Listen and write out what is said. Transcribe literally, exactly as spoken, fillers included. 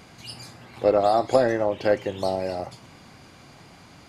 But uh, I'm planning on taking my uh,